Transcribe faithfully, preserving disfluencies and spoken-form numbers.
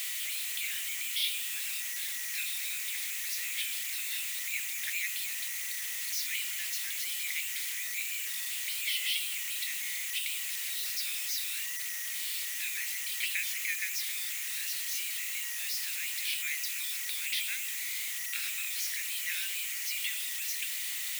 Österreich, der Schweiz und auch in Deutschland, aber auch Skandinavien und Südtirol sind